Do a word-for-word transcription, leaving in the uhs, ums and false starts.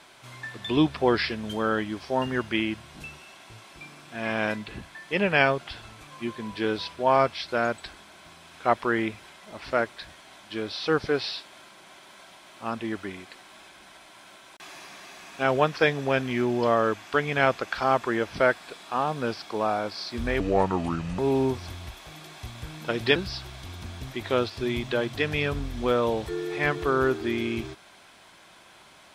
the blue portion where you form your bead, and in and out you can just watch that coppery effect just surface onto your bead. Now, one thing when you are bringing out the coppery effect on this glass, you may want to remove didymiums, because the didymium will hamper the